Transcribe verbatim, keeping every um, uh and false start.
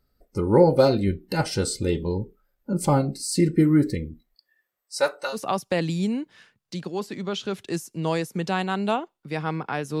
the raw value dashes label and find C D P routing. Set that. Aus Berlin. Die große Überschrift ist Neues Miteinander. Wir haben also